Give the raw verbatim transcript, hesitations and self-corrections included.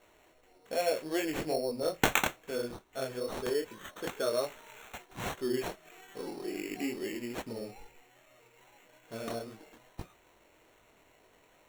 Uh, really small one though, because as you'll see, if you pick that off, screws are really, really small. Um,